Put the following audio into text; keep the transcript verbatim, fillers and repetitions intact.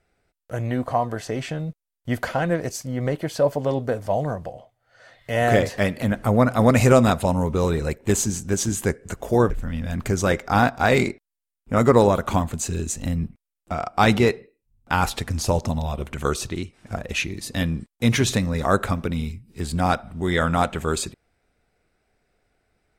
a new conversation, you've kind of, it's, you make yourself a little bit vulnerable. And, okay. And, and I want, I want to hit on that vulnerability. Like this is, this is the, the core of it for me, man. Cause like I, I, you know, I go to a lot of conferences and uh, I get asked to consult on a lot of diversity uh, issues. And interestingly, our company is not, we are not diversity.